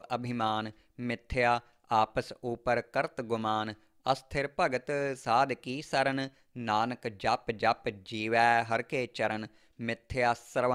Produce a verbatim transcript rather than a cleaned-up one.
अभिमान, मिथ्या आपस ऊपर करत गुमान। अस्थिर भगत साध की सरन, नानक जप जप जीवै हर के चरण। मिथ्या श्रवण